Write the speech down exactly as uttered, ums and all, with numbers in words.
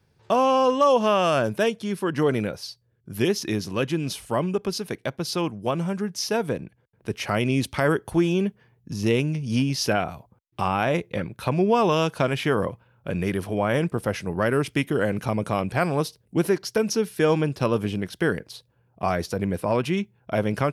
Aloha, and thank you for joining us. This is Legends from the Pacific, episode one hundred seven, The Chinese Pirate Queen, Zheng Yi Sao. I am Kamuela Kaneshiro, a native Hawaiian professional writer, speaker, and Comic-Con panelist with extensive film and television experience. I study mythology, I have encountered